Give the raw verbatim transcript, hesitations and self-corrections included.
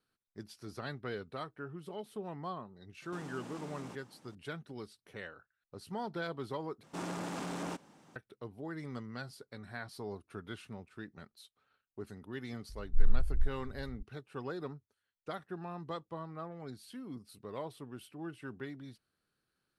It's designed by a doctor who's also a mom, ensuring your little one gets the gentlest care. A small dab is all it takes, avoiding the mess and hassle of traditional treatments. With ingredients like dimethicone and petrolatum, Doctor Mom Butt Balm not only soothes, but also restores your baby's